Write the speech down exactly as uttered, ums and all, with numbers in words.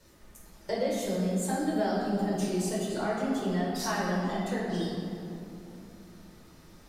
Additionally, some developing countries such as Argentina, Thailand, and Turkey